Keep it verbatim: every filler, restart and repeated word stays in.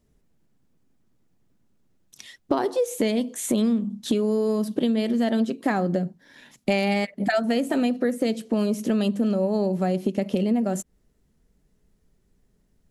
Pode ser que sim, que os primeiros eram de cauda. É, talvez também por ser tipo um instrumento novo, aí fica aquele negócio.